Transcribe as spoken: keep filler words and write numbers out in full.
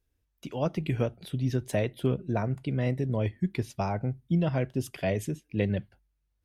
Die Orte gehörten zu dieser Zeit zur Landgemeinde Neu-Hückeswagen innerhalb des Kreises Lennep.